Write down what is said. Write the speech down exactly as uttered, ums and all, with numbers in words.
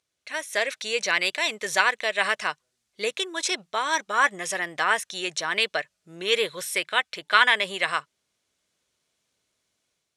सर्व किए जाने का इंतजार कर रहा था, लेकिन मुझे बार बार नजरअंदाज किए जाने पर मेरे गुस्से का ठिकाना नहीं रहा।